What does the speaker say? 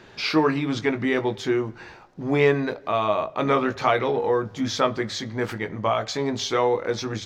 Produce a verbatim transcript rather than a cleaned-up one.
sure he was going to be able to win uh, another title or do something significant in boxing. And so as a result,